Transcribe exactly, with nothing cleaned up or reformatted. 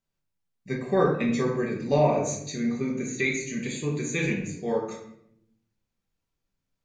The court interpreted "laws" to include the state's judicial decisions or